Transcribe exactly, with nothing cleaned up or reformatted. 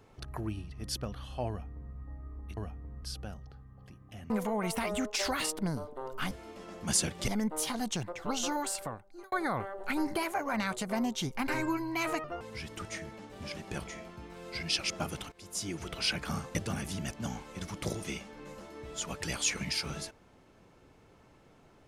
Greed. It spelled horror. Horror. It spelled the end. Of all is that you trust me. I am intelligent, resourceful, loyal. I never run out of energy, and I will never. J'ai tout eu, mais je l'ai perdu. Je ne cherche pas votre pitié ou votre chagrin. Être dans la vie maintenant et de vous trouver. Sois clair sur une chose.